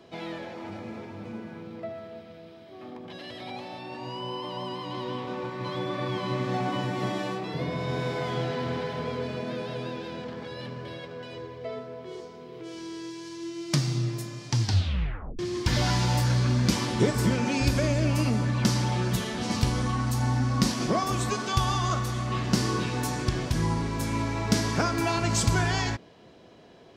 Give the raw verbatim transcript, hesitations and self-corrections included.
If you're leaving, close the door. I'm not expecting